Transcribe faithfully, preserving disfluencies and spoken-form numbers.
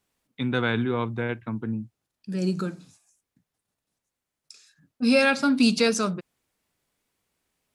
in the value of that company. Very good. Here are some features of